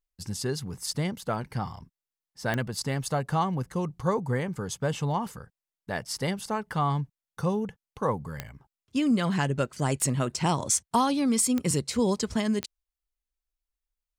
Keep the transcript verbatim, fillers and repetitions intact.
businesses with Stamps dot com. Sign up at Stamps dot com with code PROGRAM for a special offer. That's Stamps dot com, code PROGRAM. You know how to book flights and hotels. All you're missing is a tool to plan the